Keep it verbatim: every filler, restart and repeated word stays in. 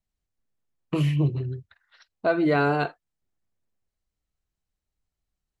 अब यहाँ